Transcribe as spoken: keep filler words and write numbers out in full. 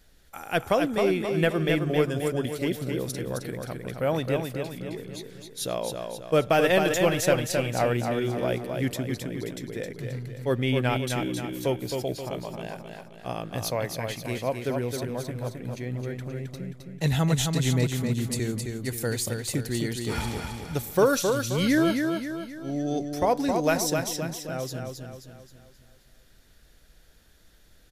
I probably, I probably made, never made, made more than forty K from the real estate marketing company, but I only did it for a few years. So, so, but by the but end by of twenty seventeen, I already knew like YouTube was way too big for me not to focus full time on that. Um, and so I actually gave up the real estate marketing company in January twenty eighteen. And how much did you make from YouTube your first like two, three years ago? The first year, probably less than six thousand.